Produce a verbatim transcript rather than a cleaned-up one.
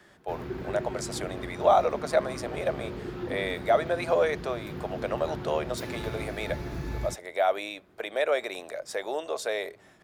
por una conversación individual o lo que sea, me dicen, mira, mi, eh, Gaby me dijo esto y como que no me gustó y no sé qué. Yo le dije, mira, lo que pasa es que Gaby, primero, es gringa. Segundo, se,